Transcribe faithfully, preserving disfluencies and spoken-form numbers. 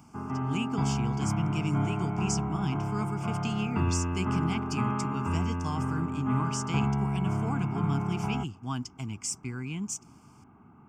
Legal Shield has been giving legal peace of mind for over fifty years. They connect you to a vetted law firm in your state for an affordable monthly fee. Want an experienced